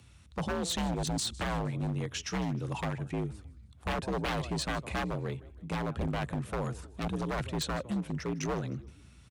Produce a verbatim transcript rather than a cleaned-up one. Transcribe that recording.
The whole scene was inspiring in the extreme to the heart of youth. Far to the right he saw cavalry galloping back and forth, and to the left he saw infantry drilling.